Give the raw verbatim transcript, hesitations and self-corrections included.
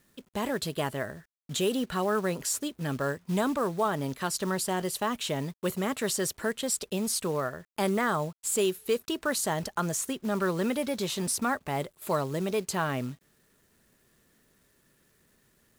better together. J D Power ranks Sleep Number number one in customer satisfaction with mattresses purchased in-store. And now, save fifty percent on the Sleep Number Limited Edition Smart Bed for a limited time.